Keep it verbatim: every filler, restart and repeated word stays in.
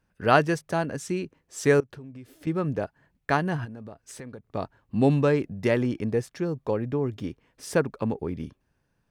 ꯔꯥꯖꯁꯊꯥꯟ ꯑꯁꯤ ꯁꯦꯜ ꯊꯨꯝꯒꯤ ꯐꯤꯚꯝꯗ ꯀꯥꯟꯅꯍꯟꯅꯕ ꯁꯦꯝꯒꯠꯄ ꯃꯨꯝꯕꯥꯏ ꯗꯦꯜꯂꯤ ꯏꯟꯗꯁꯇ꯭ꯔꯤꯌꯦꯜ ꯀꯣꯔꯤꯗꯣꯔꯒꯤ ꯁꯔꯨꯛ ꯑꯃ ꯑꯣꯏꯔꯤ꯫